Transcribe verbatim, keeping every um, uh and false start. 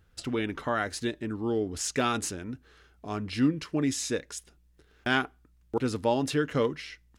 passed away in a car accident in rural Wisconsin on June twenty-sixth. Matt worked as a volunteer coach